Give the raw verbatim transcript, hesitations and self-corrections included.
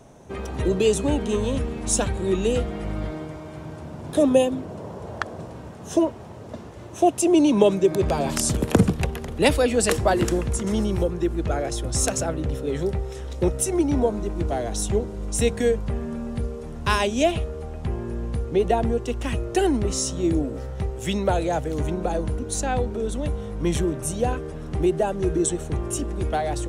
Ou besoin gagner sacré quand même font font petit minimum de préparation. Les frères Joseph parlent d'un petit minimum de préparation. Ça ça veut dire frère Jo, un petit minimum de préparation, c'est que ailleurs mesdames yo te qu'attendre messieurs yo vinn marier avec yo, vinn ba yo tout ça au besoin, mais jodi a mesdames yo besoin font petite préparation